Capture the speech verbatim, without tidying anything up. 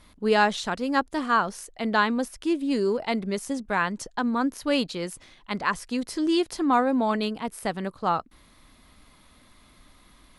We are shutting up the house, and I must give you and Missus Brandt a month's wages and ask you to leave tomorrow morning at seven o'clock.